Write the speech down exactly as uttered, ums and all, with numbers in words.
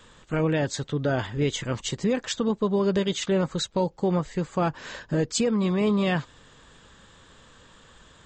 отправляется туда вечером в четверг, чтобы поблагодарить членов исполкома ФИФА. Тем не менее,